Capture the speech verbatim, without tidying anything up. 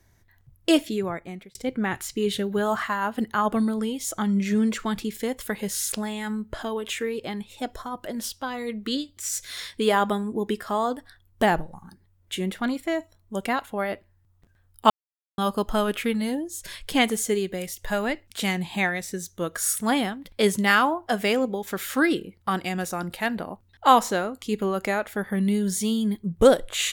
If you are interested, Matt Spezia will have an album release on June twenty-fifth for his slam, poetry, and hip-hop inspired beats. The album will be called Babylon. June twenty-fifth, look out for it. Local poetry news, Kansas City-based poet Jen Harris's book Slammed is now available for free on Amazon Kindle. Also, keep a lookout for her new zine Butch,